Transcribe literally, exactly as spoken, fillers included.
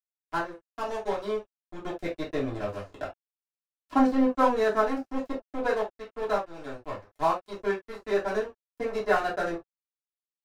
단 삼억 원이 부족했기 때문이라고 합니다. 삼십육 예산은 수십수백억씩 쏟아부으면서 과학기술 필수 예산은 생기지 않았다는